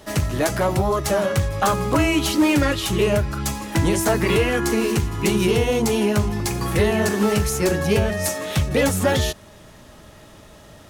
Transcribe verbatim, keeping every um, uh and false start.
Для кого-то обычный ночлег, не согретый биением верных сердец, без защиты.